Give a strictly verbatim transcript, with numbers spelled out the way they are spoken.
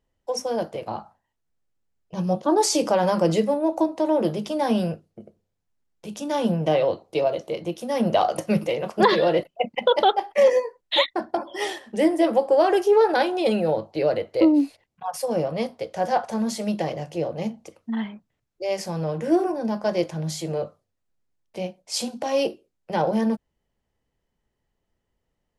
子育てが。いやもう楽しいからなんか自分をコントロールできないん、できないんだよって言われて、できないんだみたいなこと言われて、全然僕悪気はないねんよって言われて、うん。まあそうよねって、ただ楽しみたいだけよねって。はい。で、そのルールの中で楽しむ。で、心配な親の